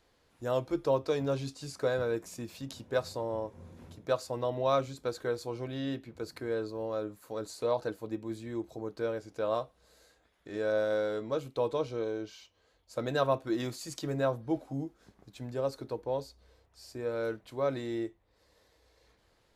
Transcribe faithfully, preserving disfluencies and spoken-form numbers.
Il y a un peu de temps en temps une injustice quand même avec ces filles qui percent en, qui percent en un mois juste parce qu'elles sont jolies et puis parce qu'elles ont, elles font, elles sortent, elles font des beaux yeux aux promoteurs, et cetera. Et euh, moi, je- de temps en temps, je, je- ça m'énerve un peu. Et aussi, ce qui m'énerve beaucoup, et tu me diras ce que t'en penses, c'est, euh, tu vois, les,